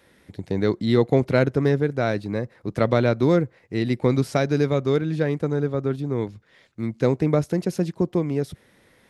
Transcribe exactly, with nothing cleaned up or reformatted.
Entendeu? E ao contrário também é verdade, né? O trabalhador, ele quando sai do elevador, ele já entra no elevador de novo. Então tem bastante essa dicotomia